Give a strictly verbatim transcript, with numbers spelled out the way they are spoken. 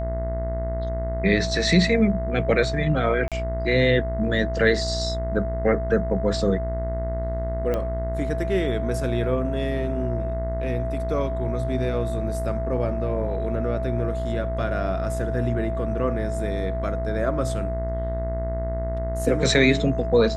Este, sí, sí, me parece bien. A ver, ¿qué me traes de, propu- de propuesta hoy? Bueno, fíjate que me salieron en, en TikTok unos videos donde están probando una nueva tecnología para hacer delivery con drones de parte de Amazon. Se Creo me que se ha visto ocurrió. un poco de